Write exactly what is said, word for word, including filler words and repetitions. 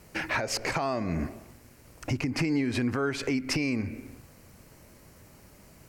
has come. He continues in verse eighteen.